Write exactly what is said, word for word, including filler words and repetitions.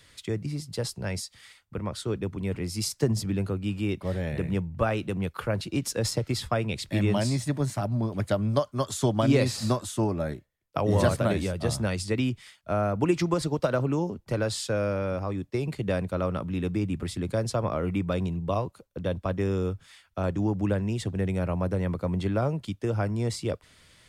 This is just nice. Bermaksud dia punya resistance bila kau gigit. Correct. Dia punya bite, dia punya crunch. It's a satisfying experience. And manis dia pun sama. Macam not not so manis, yes. not so like tawar, just nice. Yeah, just ah. nice. Jadi uh, boleh cuba sekotak dahulu. Tell us uh, how you think. Dan kalau nak beli lebih, dipersilakan. Some are already buying in bulk. Dan pada uh, dua bulan ni sebenarnya dengan Ramadan yang bakal menjelang, kita hanya siap